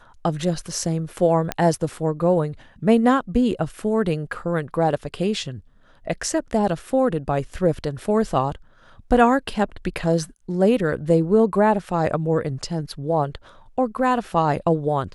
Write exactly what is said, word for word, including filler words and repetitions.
of just the same form as the foregoing may not be affording current gratification, except that afforded by thrift and forethought, but are kept because later they will gratify a more intense want or gratify a want